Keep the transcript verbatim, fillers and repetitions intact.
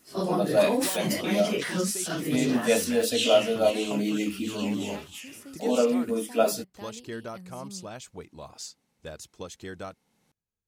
Along the Gulf and Atlantic coasts of the U S. plushcare dot com slash weight loss. That's plushcare dot com.